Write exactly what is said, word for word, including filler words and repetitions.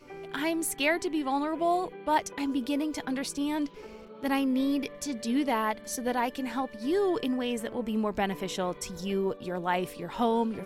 I'm scared to be vulnerable, but I'm beginning to understand that I need to do that so that I can help you in ways that will be more beneficial to you, your life, your home, your